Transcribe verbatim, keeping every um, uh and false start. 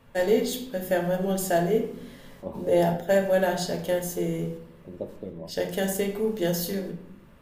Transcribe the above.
salé, je préfère vraiment le salé. Okay. Mais après, voilà, chacun ses, chacun ses goûts, bien sûr.